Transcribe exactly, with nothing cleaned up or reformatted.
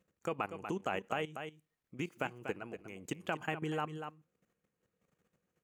có bằng tú tài Tây, viết văn từ năm một nghìn chín trăm hai mươi lăm.